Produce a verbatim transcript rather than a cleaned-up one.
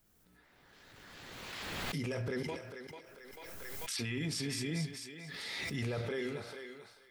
Y la pregunta, sí, sí, sí. Y la pregunta.